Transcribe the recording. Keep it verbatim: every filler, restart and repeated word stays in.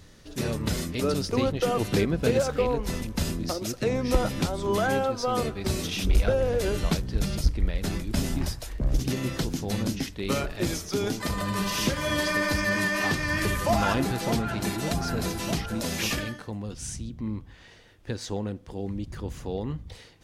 Wir haben endlostechnische Probleme, weil es relativ improvisiert im Studio zugeht. Wir sind ja wesentlich mehr Leute, als das gemein möglich ist. Vier Mikrofonen stehen eins, zwei, drei, vier, fünf, sechs, sieben, acht, neun Personen gegenüber. Das heißt, ein Schnitt von ein Komma sieben Personen pro Mikrofon.